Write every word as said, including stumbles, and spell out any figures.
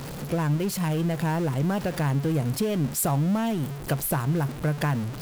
กลางได้ใช้นะคะหลายมาตรการตัวอย่างเช่นสองไม่กับสามหลักประกัน